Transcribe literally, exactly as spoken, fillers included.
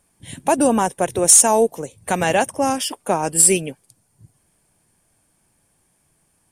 Padomāt par to saukli, kamēr atklāšu kādu ziņu.